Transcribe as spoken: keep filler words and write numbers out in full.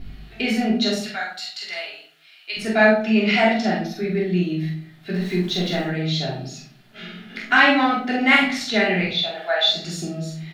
isn't just about today. It's about the inheritance we will leave for the future generations. I want the next generation of Welsh citizens